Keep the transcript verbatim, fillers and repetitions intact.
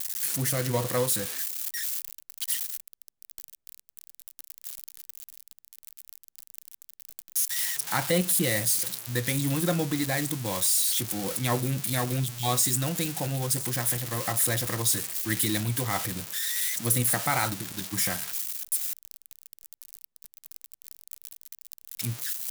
puxar de volta pra você. Até que essa. Depende muito da mobilidade do boss. Tipo, em, algum, em alguns bosses não tem como você puxar a flecha, pra, a flecha pra você. Porque ele é muito rápido. Você tem que ficar parado pra poder puxar.